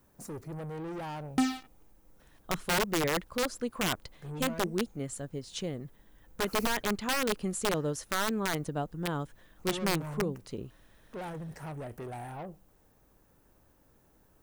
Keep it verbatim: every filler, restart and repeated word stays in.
สื่อพิมพ์วันนี้หรือยัง A full beard, closely cropped, hid the weakness of his chin, but did not entirely conceal those fine lines about the mouth which mean cruelty. กลายเป็นข่าวใหญ่ไปแล้ว